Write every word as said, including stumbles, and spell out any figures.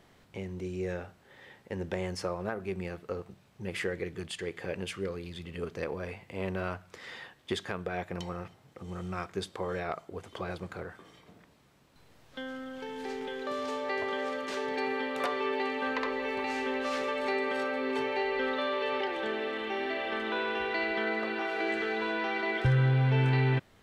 in the uh, in the bandsaw, and that'll give me a, a make sure I get a good straight cut, and it's really easy to do it that way. And uh, just come back, and I'm gonna I'm gonna knock this part out with a plasma cutter.